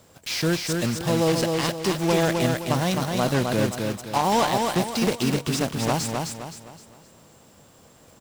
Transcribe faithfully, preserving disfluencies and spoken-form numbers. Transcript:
Shirts and polos, activewear, and fine leather goods, all at fifty to eighty percent less.